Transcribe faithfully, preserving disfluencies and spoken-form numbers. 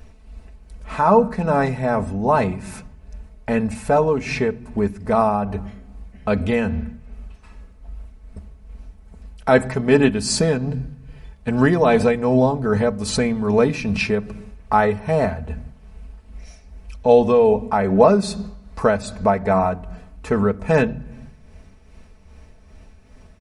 How can I have life and fellowship with God again? I've committed a sin and realize I no longer have the same relationship I had. Although I was pressed by God to repent,